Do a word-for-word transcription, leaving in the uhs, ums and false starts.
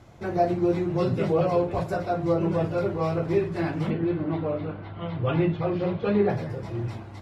गाली गोली बोल्दै भयो अब पश्चाताप गर्नुपर्छ र गएर फेरि चाहिँ हामी एडमिट हुनुपर्छ भन्ने छलफल चलिरहेको छ।